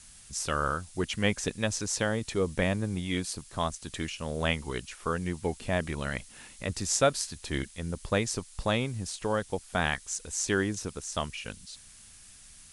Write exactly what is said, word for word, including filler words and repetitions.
sir, which makes it necessary to abandon the use of constitutional language for a new vocabulary, and to substitute in the place of plain historical facts a series of assumptions.